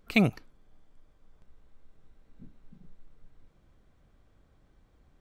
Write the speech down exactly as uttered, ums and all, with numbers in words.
king.